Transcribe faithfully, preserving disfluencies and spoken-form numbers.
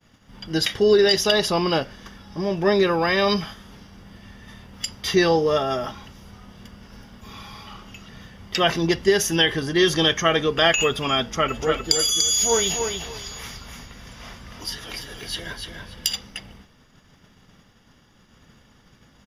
this pulley, they say. So I'm gonna I'm gonna bring it around till uh, till I can get this in there, because it is gonna try to go backwards when I try to break it free. Let's see if I can do this here.